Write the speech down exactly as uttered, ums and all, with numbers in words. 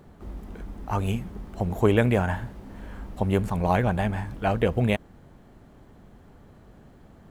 เอางี้ผมคุยเรื่องเดียวนะผมยืมสองร้อยก่อนได้ไหมแล้วเดี๋ยวพรุ่งนี้